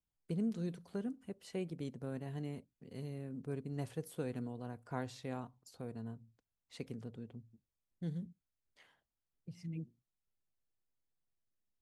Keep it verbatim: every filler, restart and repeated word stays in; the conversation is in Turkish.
Benim duyduklarım hep şey gibiydi, böyle hani e, böyle bir nefret söylemi olarak karşıya söylenen şekilde duydum. Hı hı. İşinin.